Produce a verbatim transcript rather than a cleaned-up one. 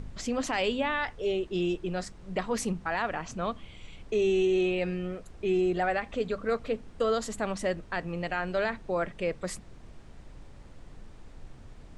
pusimos a ella y, y, y nos dejó sin palabras, ¿no? Y, y la verdad es que yo creo que todos estamos admirándola porque pues